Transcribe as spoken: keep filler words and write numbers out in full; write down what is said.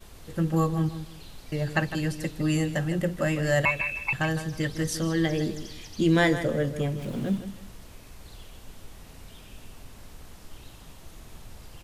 Es un poco como dejar que ellos te cuiden también te puede ayudar a dejar de sentirte sola y, y mal todo el tiempo, ¿no?